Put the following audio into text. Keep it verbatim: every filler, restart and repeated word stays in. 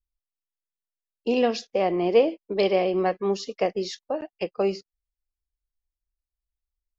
Hil ostean ere bere hainbat musika disko ekoiztu.